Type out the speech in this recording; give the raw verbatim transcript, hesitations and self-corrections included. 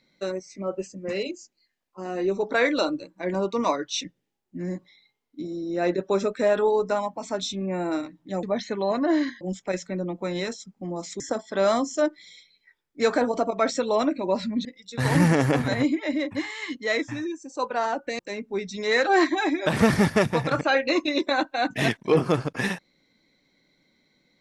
esse final desse mês, aí eu vou pra Irlanda, a Irlanda do Norte, né? E aí depois eu quero dar uma passadinha em algum- Barcelona, alguns países que eu ainda não conheço, como a Suíça, a França, e eu quero voltar para Barcelona, que eu gosto muito de, ir de Londres também. E aí, se, se sobrar tem- tempo e dinheiro, eu vou para Sardenha. Pô,